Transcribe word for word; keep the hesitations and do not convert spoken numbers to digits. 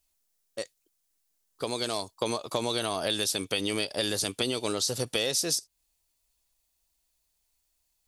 Eh, ¿Cómo que no? ¿Cómo, cómo que no? El desempeño, me- el desempeño con los F P S